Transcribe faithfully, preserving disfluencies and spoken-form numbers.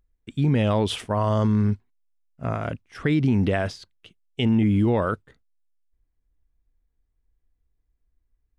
emails from a trading desk in New York.